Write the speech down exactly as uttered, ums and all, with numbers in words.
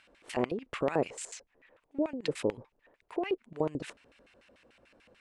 Fanny Price. Wonderful. Quite wonderful.